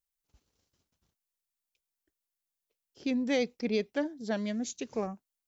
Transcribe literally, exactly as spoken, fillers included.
хендай крета замена стекла